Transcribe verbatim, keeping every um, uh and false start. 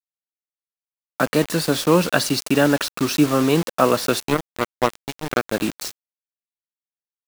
Aquests assessors assistiran exclusivament a les sessions en les quals siguin requerits.